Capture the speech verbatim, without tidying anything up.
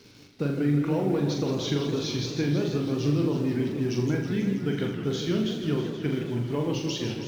També inclou la instal·lació de sistemes de mesura del nivell piezomètric de captacions i el telecontrol associat.